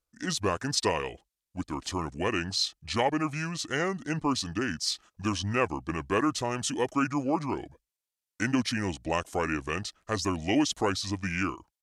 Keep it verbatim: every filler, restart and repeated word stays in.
is back in style. With the return of weddings, job interviews, and in-person dates, there's never been a better time to upgrade your wardrobe. Indochino's Black Friday event has their lowest prices of the year.